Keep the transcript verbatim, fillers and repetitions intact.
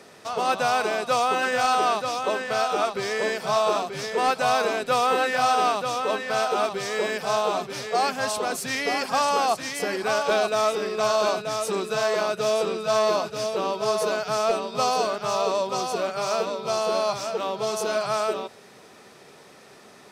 مادر دنیا ام ابیها، مادر دنیا ام ابیها، آهش مسیحا سیر الله، سوز ید الله، ناموس الله، ناموس الله، ناموس الله.